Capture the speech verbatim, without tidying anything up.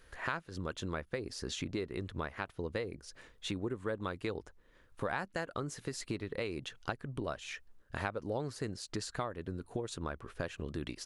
half as much in my face as she did into my hatful of eggs, she would have read my guilt. For at that unsophisticated age, I could blush, a habit long since discarded in the course of my professional duties.